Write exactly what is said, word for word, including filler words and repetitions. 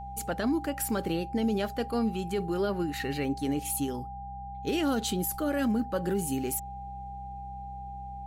потому как смотреть на меня в таком виде было выше Женькиных сил. И очень скоро мы погрузились